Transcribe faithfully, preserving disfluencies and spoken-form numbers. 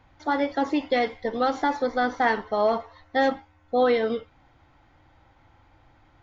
It is widely considered the most successful example of the poem.